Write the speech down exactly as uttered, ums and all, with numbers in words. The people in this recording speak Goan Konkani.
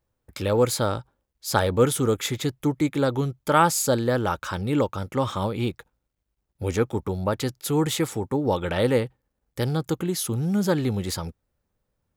फाटल्या वर्सा सायबर सुरक्षेचे तूटीक लागून त्रास जाल्ल्या लाखांनी लोकांतलो हांव एक. म्हज्या कुटुंबाचे चडशे फोटो वगडायले तेन्ना तकली सुन्न जाल्ली म्हजी सामकी.